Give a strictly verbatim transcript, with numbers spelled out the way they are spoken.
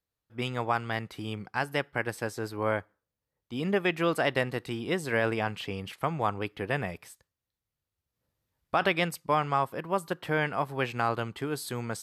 being a one-man team as their predecessors were, the individual's identity is rarely unchanged from one week to the next. But against Bournemouth, it was the turn of Wijnaldum to assume a